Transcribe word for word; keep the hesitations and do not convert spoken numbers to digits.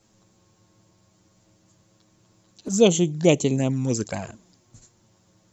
зажигательная музыка